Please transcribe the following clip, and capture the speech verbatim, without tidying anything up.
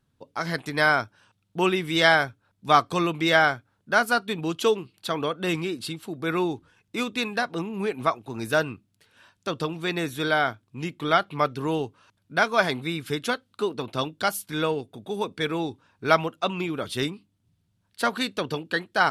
Argentina, Bolivia và Colombia đã ra tuyên bố chung, trong đó đề nghị chính phủ Peru ưu tiên đáp ứng nguyện vọng của người dân. Tổng thống Venezuela Nicolás Maduro đã gọi hành vi phế truất cựu Tổng thống Castillo của Quốc hội Peru là một âm mưu đảo chính. Trong khi Tổng thống cánh tả